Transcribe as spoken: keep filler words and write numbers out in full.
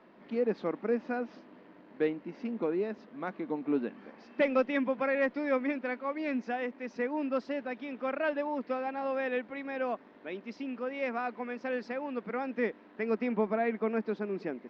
¿Quieres sorpresas? veinticinco diez, más que concluyentes. Tengo tiempo para ir al estudio mientras comienza este segundo set aquí en Corral de Busto. Ha ganado Bell el primero, veinticinco diez, va a comenzar el segundo, pero antes tengo tiempo para ir con nuestros anunciantes.